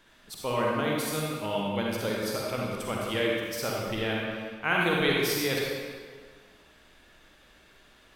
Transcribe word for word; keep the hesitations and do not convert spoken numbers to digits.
Sparring Maidstone on Wednesday, September the twenty-eighth at seven p m, and he'll be at the theatre